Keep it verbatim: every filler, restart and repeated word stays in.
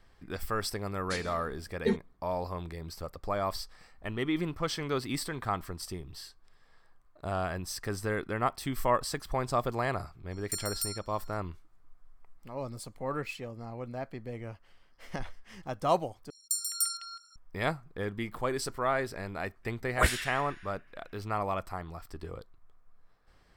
the first thing on their radar is getting all home games throughout the playoffs, and maybe even pushing those Eastern Conference teams. Uh, and because they're they're not too far, six points off Atlanta. Maybe they could try to sneak up off them. Oh, and the Supporters Shield now, wouldn't that be big? A, a double. Yeah, it'd be quite a surprise, and I think they have the talent, but there's not a lot of time left to do it.